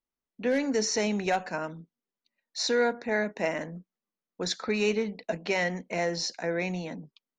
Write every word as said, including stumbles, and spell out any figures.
During the same Yukam, Suraparippan was created again as Iranian.